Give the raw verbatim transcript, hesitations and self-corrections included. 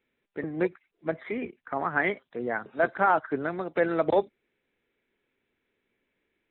เป็นมิกซ์บัญชีเข้ามาให้ตัวอย่างราคาขึ้นแล้วมันก็เป็นระบบ